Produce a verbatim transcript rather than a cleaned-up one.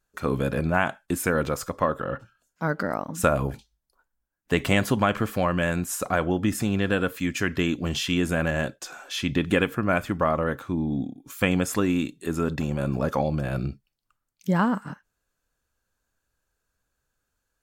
COVID, and that is Sarah Jessica Parker. Our girl. So they canceled my performance. I will be seeing it at a future date when she is in it. She did get it from Matthew Broderick, who famously is a demon like all men. Yeah.